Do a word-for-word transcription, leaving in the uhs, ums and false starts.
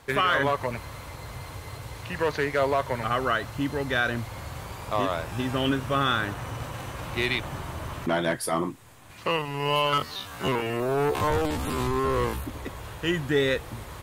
He got a lock on him. Kebro said he got a lock on him. All right, Kebro got him. All he, right. He's on his behind. Get him. nine X on him. He's dead.